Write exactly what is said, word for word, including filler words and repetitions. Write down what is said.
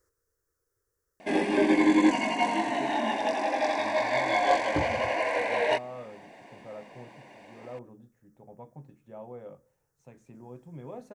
Quand t'as la con et tout, tu te dis, oh là aujourd'hui tu te rends pas compte et tu dis ah ouais, euh, c'est vrai que c'est lourd et tout, mais ouais, ça